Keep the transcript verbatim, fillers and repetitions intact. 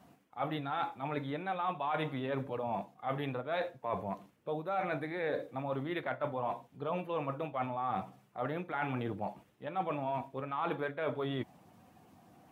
அப்படின்னா நம்மளுக்கு என்னெல்லாம் பாதிப்பு ஏற்படும் அப்படின்றத பார்ப்போம். இப்போ உதாரணத்துக்கு நம்ம ஒரு வீடு கட்ட போகிறோம், கிரவுண்ட் ஃப்ளோர் மட்டும் பண்ணலாம் அப்படின்னு பிளான் பண்ணியிருப்போம். என்ன பண்ணுவோம், ஒரு நாலு பேர்கிட்ட போய்